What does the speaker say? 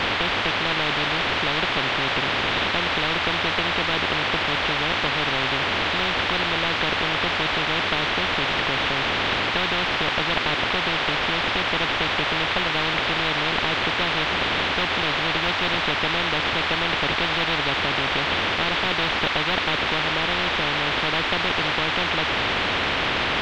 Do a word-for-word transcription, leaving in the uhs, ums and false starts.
Tech technology में cloud computing. हम cloud computing के बाद उनको पूछे गए ओवरराइडिंग में कुल मिलाकर उनको पूछे गए पाँच से सिक्स क्वेश्चन। तो दोस्तों अगर आपको भी टीसीएस की तरफ से टेक्निकल राउंड के लिए मेल आ चुका है तो प्लीज़ वीडियो के नीचे कमेंट बॉक्स में कमेंट करके ज़रूर बता दीजिए। और हाँ दोस्तों, अगर आपको हमारा ये चैनल थोड़ा सा भी इम्पोर्टेंट लग